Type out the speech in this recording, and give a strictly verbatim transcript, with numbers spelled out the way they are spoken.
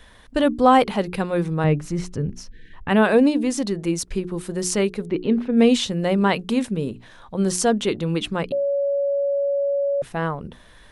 But a blight had come over my existence, and I only visited these people for the sake of the information they might give me on the subject in which my found.